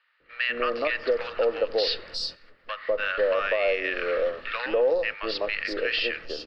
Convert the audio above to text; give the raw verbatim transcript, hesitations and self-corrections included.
may not, may not get, get all the votes, but, but uh, by uh, law, he must, he must be a Christian.